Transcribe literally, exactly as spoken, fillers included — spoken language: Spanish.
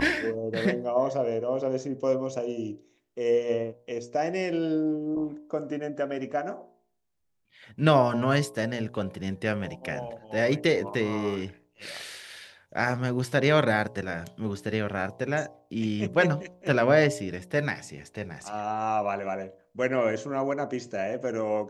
Bueno, venga, vamos a ver, vamos a ver si podemos ahí. Eh, ¿está en el continente americano? No, no está en el continente americano. De ahí te, Oh, te... Ah, me gustaría ahorrártela, me gustaría ahorrártela. Y bueno, te la voy a decir, está en Asia, está en Asia. Ah, vale, vale. Bueno, es una buena pista, ¿eh? Pero